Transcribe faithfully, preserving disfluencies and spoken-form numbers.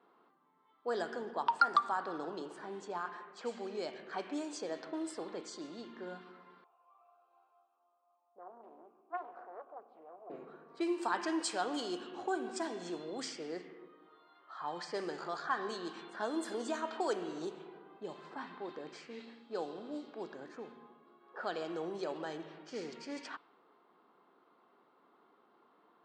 为了更广泛地发动农民参加，邱不悦还编写了通俗的起义歌。农民为何不觉悟？军阀争权力，混战已无时。豪绅们和汉吏层层压迫你，有饭不得吃，有屋不得住，可怜农友们只知长。